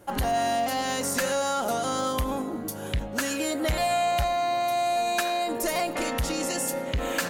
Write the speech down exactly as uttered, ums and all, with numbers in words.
Bless you, lean in. Thank you, Jesus.